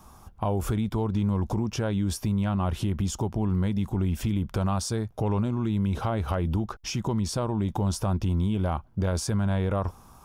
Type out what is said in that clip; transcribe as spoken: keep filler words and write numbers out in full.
A oferit ordinul Crucea Justinian arhiepiscopul medicului Filip Tănase, colonelului Mihai Haiduc și comisarului Constantin Ilea. De asemenea, ierarhul